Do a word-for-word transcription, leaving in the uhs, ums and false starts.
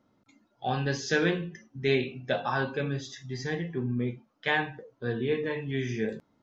On the seventh day the alchemists decided to make camp earlier than usual.